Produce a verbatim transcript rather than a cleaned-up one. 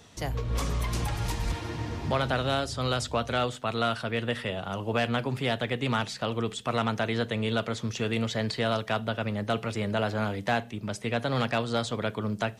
Bona tarda, són les quatre, us parla Javier De Gea. El govern ha confiat aquest dimarts que els grups parlamentaris atenguin la presumpció d'innocència del cap de gabinet del president de la Generalitat, investigat en una causa sobre contactes